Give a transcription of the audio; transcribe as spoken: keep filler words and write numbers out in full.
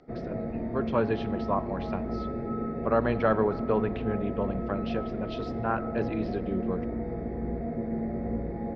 Virtualization makes a lot more sense. But our main driver was building community, building friendships, and that's just not as easy to do virtually.